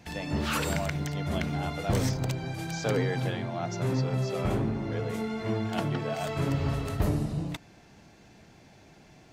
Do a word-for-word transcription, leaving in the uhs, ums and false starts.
thing. I don't want to continue playing that, but that was so irritating in the last episode, so I really kind of do that.